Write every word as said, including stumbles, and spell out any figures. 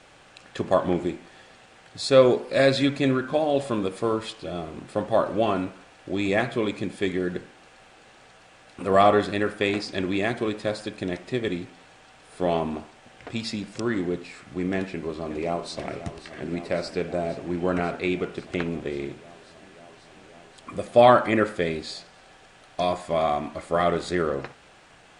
two-part movie. So as you can recall from the first, um, from part one, we actually configured the router's interface, and we actually tested connectivity from P C three, which we mentioned was on the outside, and we tested that we were not able to ping the the far interface of, um, of router zero.